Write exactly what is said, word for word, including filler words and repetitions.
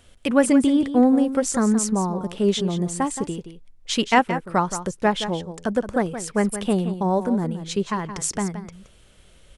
It was indeed only for some small occasional necessity she ever crossed the threshold of the place whence came all the money she had to spend.